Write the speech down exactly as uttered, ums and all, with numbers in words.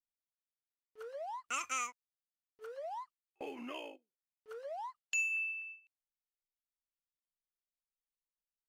Uh-oh. Oh no!